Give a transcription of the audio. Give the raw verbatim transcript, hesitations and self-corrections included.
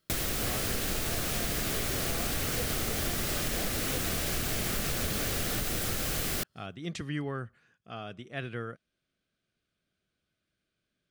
Uh, the interviewer, uh, the editor.